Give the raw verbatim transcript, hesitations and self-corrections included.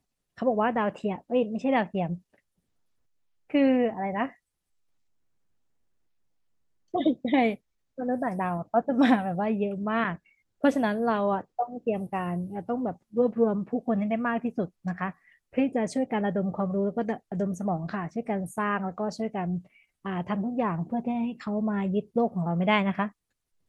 เขาบอกว่าดาวเทียมเอ้ยไม่ใช่ดาวเทียมคืออะไรนะใช่ใช่มนุษย์ต่างดาวอะเขาจะมาแบบว่าเยอะมากเพราะฉะนั้นเราอ่ะต้องเตรียมการเราต้องแบบรวบรวมผู้คนให้ได้มากที่สุดนะคะเพื่อจะช่วยกันระดมความรู้แล้วก็ระดมสมองค่ะช่วยกันสร้างแล้วก็ช่วยกันอ่าทำทุกอย่างเพื่อที่ให้เขามายึดโลกของเราไม่ได้นะคะ